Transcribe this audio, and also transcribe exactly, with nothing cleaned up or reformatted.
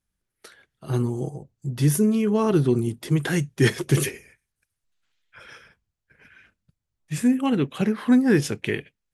あの、ディズニーワールドに行ってみたいって言ってて、ディズニーワールドカリフォルニアでしたっけ？